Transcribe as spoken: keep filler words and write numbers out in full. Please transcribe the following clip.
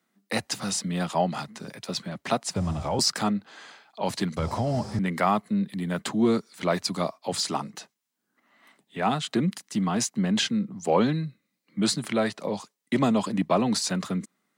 etwas mehr Raum hatte, etwas mehr Platz, wenn man raus kann, auf den Balkon, in den Garten, in die Natur, vielleicht sogar aufs Land. Ja, stimmt, die meisten Menschen wollen, müssen vielleicht auch immer noch in die Ballungszentren